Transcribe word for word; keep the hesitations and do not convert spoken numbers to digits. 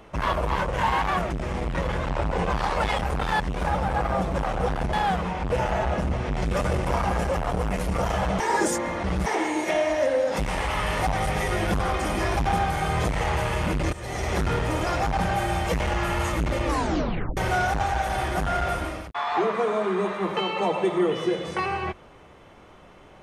We're going to look for a film called Big Hero six.